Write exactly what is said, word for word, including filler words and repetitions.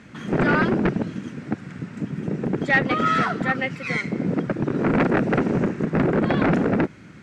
John. Drive next to John. Drive next to John.